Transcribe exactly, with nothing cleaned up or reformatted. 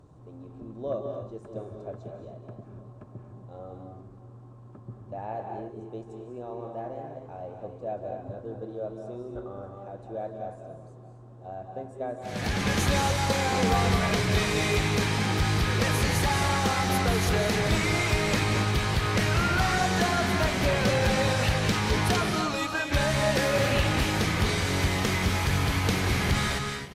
thing. You can look, just don't touch it yet. Um, that is basically all on that end. I hope to have another video up soon on how to add customs. Uh, thanks guys.